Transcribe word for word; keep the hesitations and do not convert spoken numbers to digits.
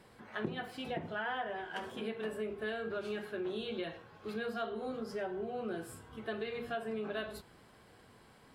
A minha filha Clara, aqui representando a minha família, os meus alunos e alunas, que também me fazem lembrar dos